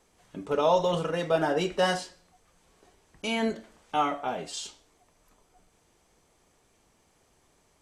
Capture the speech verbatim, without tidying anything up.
And put all those rebanaditas in our ice.